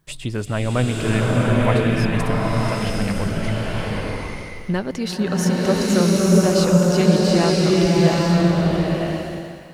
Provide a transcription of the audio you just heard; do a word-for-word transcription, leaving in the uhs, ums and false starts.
ze znajomymi, kiedy właśnie jest miejscem zamieszkania podróż. Nawet jeśli osintowcom uda się oddzielić ziarno od